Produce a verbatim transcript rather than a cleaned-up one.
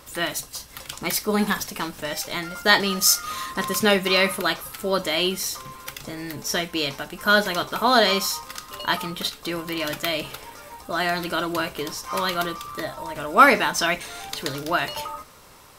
first. My schooling has to come first, and if that means that there's no video for like four days, then so be it. But because I got the holidays, I can just do a video a day. All I only gotta work is all I gotta uh, all I gotta worry about. Sorry, is really work.